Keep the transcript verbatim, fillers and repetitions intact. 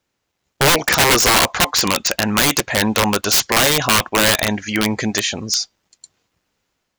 All colors are approximate and may depend on the display hardware and viewing conditions.